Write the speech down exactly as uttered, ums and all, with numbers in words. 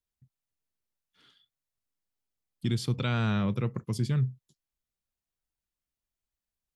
¿Quieres otra, otra proposición?